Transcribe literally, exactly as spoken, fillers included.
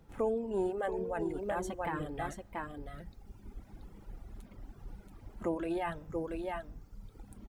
พรุ่งนี้มันวันหยุดราชการราชการนะรู้หรือยังรู้หรือยัง